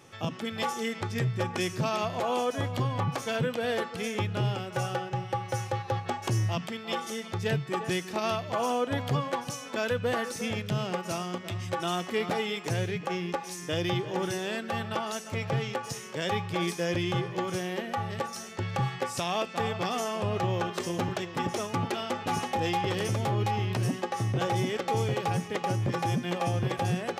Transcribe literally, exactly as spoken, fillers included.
अपनी इज्जत दिखा और घूम कर बैठी नादानी, अपनी इज्जत दिखा और घूम कर बैठी नादानी। नाक गई घर की डरी उड़ैन, नाक गई घर की डरी उड़ैन। सात भावरो छोड़ के तौना ये मोरी ने नए तो हटगत दिन और नैन